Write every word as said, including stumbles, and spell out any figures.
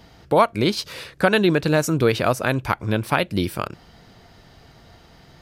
Sportlich können die Mittelhessen durchaus einen packenden Fight liefern.